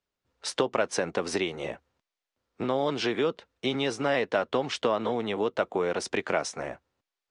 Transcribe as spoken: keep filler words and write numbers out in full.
сто процентов зрения. Но он живет и не знает о том, что оно у него такое распрекрасное.